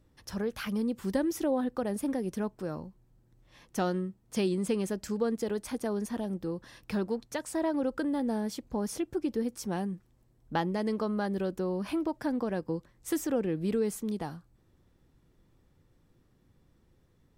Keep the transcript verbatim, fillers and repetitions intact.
저를 당연히 부담스러워할 거란 생각이 들었고요. 전 제 인생에서 두 번째로 찾아온 사랑도 결국 짝사랑으로 끝나나 싶어 슬프기도 했지만 만나는 것만으로도 행복한 거라고 스스로를 위로했습니다.